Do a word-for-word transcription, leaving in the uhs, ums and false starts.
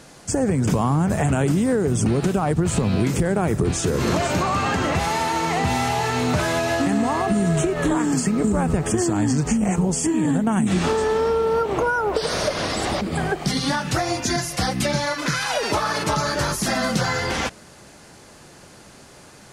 savings bond, and a year's worth of diapers from We Care Diapers Service. And Mom, keep practicing your breath exercises, and we'll see you in the nineties. Outrageous F M.